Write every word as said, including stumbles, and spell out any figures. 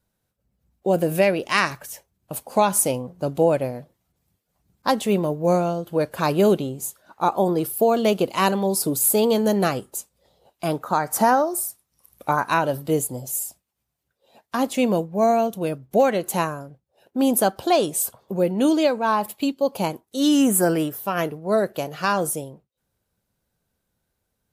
or the very act of crossing the border. I dream a world where coyotes are only four-legged animals who sing in the night, and cartels are out of business. I dream a world where border town means a place where newly arrived people can easily find work and housing.